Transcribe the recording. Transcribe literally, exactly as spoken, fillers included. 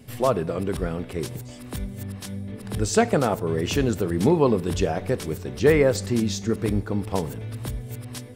flooded underground cables. The second operation is the removal of the jacket with the J S T stripping component.